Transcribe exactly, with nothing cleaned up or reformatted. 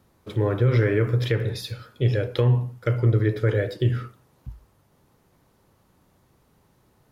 молодежи о ее потребностях или о том, как удовлетворять их.